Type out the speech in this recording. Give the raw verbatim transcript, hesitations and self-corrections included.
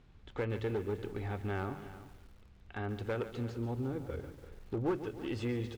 grenadilla wood that we have now and developed into the modern oboe. The wood that is used